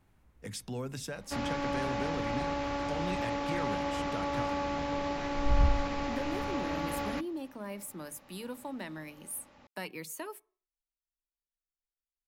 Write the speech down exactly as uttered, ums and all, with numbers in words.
Explore the sets and check availability now, only at gear wrench dot com. The living room is where you make life's most beautiful memories, but your sofa